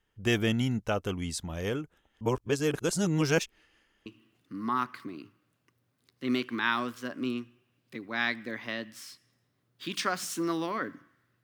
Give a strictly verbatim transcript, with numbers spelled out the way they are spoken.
devenind tatăl lui Ismael, mock me. They make mouths at me. They wag their heads. He trusts in the Lord.